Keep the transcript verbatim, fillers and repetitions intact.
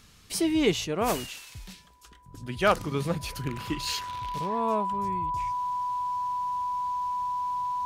Все вещи, Равыч. Да я откуда знать твои вещи? Равыч.